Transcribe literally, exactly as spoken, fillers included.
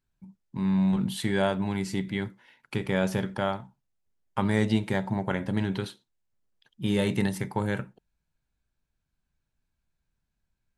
mm, ciudad, municipio que queda cerca a Medellín, queda como cuarenta minutos y de ahí tienes que coger